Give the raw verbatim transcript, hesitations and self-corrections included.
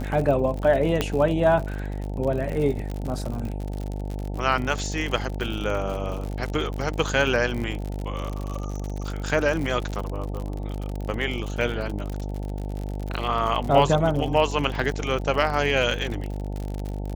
حاجة واقعية شوية ولا ايه مثلا؟ انا عن نفسي بحب ال بحب بحب الخيال العلمي، خيال علمي اكتر، بميل للخيال العلمي اكتر. انا معظم معظم الحاجات اللي بتابعها هي انمي.